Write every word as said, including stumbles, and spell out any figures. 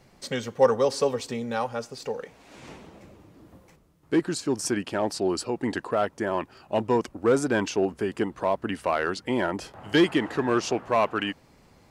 News reporter Will Silverstein now has the story. Bakersfield City Council is hoping to crack down on both residential vacant property fires and vacant commercial property.